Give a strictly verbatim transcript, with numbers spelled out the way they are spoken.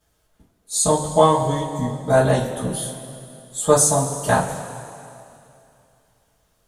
cent trois rue du Balaïtous, soixante-quatre,